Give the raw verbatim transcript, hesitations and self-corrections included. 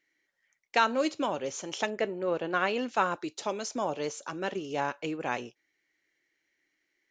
Ganwyd Morris yn Llangynnwr yn ail fab i Thomas Morris a Maria ei wraig.